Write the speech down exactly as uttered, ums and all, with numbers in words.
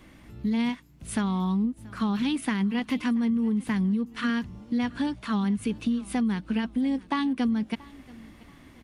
และสองขอให้ศาลรัฐธรรมนูญสั่งยุบพรรคและเพิกถอนสิทธิสมัครรับเลือกตั้งกรรมการ